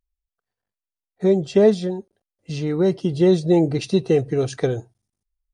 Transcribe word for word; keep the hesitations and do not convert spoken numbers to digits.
Hin cejn jî wekî cejnên giştî tên pîrozkirin.